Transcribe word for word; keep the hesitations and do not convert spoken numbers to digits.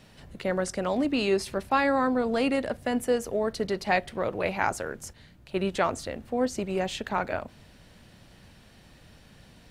The cameras can only be used for firearm-related offenses or to detect roadway hazards. Katie Johnston for C B S Chicago.